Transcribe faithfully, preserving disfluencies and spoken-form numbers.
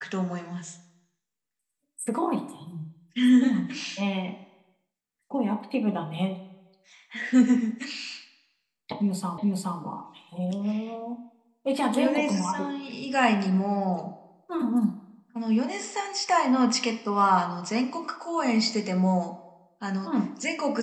くと思います。すごいね。そうなんですね。すごいアクティブだね。ゆうさん、ゆうさんは。へえ。え、じゃあ全国もある。米津さん以外にも、うんうん。あの、米津さん自体のチケットは、あの、全国公演してても、あの、うん。全国